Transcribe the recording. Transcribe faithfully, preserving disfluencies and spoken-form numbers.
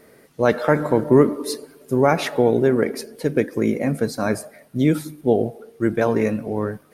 Like hardcore groups, thrashcore lyrics typically emphasize youthful rebellion or